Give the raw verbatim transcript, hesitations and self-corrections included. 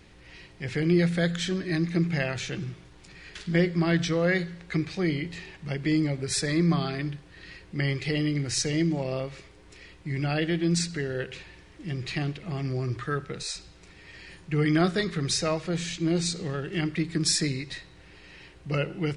if any affection and compassion. Make my joy complete by being of the same mind, maintaining the same love, united in spirit, intent on one purpose. Doing nothing from selfishness or empty conceit, but with